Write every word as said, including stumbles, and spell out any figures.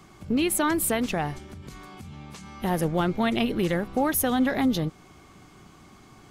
Nissan Sentra. It has a one point eight liter four-cylinder engine